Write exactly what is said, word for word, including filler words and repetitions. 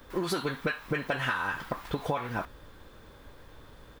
รู้สึกเป็นเป็นปัญหากับทุกคนครับ